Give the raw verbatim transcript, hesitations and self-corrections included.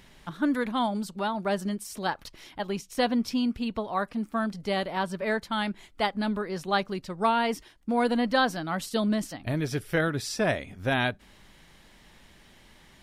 A hundred homes while residents slept. At least seventeen people are confirmed dead as of airtime. That number is likely to rise. More than a dozen are still missing. And is it fair to say that